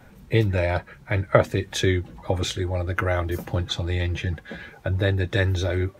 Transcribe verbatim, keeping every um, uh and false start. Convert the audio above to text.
in there and earth it to obviously one of the grounded points on the engine, and then the Denso